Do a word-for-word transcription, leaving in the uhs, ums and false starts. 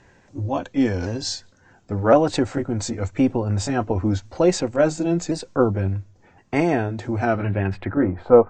What is the relative frequency of people in the sample whose place of residence is urban and who have an advanced degree? So